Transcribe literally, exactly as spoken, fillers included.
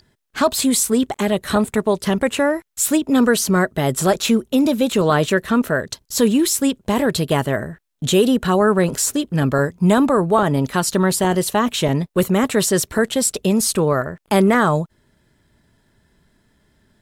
Helps you sleep at a comfortable temperature? Sleep Number smart beds let you individualize your comfort, so you sleep better together. J D Power ranks Sleep Number number one in customer satisfaction with mattresses purchased in-store. And now,